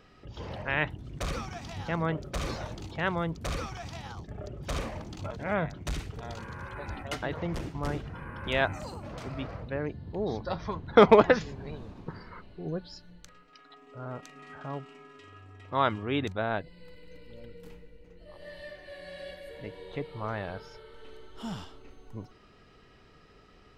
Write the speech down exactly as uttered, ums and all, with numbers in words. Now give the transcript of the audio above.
Ah. Come on. Come on. Ah. I think my... Yeah. Would be very... Oh. What? Whoops. Uh, how... Oh, I'm really bad. They kicked my ass.